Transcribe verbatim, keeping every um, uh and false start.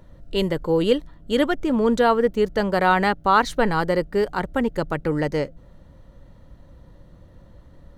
இந்த கோயில் இருபத்தி மூன்றாவது தீர்த்தங்கரான பார்ஷ்வநாதருக்கு அர்ப்பணிக்கப்பட்டுள்ளது.